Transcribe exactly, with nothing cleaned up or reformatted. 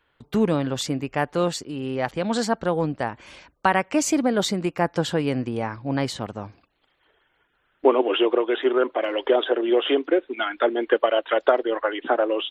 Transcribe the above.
futuro en los sindicatos y hacíamos esa pregunta. ¿Para qué sirven los sindicatos hoy en día, Unai Sordo? Bueno, pues yo creo que sirven para lo que han servido siempre, fundamentalmente para tratar de organizar a los